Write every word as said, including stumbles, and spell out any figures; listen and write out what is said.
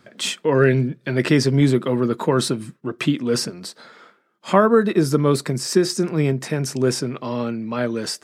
or in, in the case of music, over the course of repeat listens. Harbored is the most consistently intense listen on my list